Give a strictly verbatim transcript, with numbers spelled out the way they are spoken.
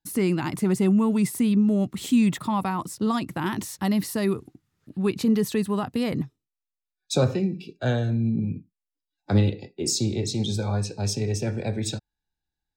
seeing that activity, and will we see more huge carve-outs like that? And if so, which industries will that be in? So I think, um, I mean, it, it, it seems as though I, I say this every every time.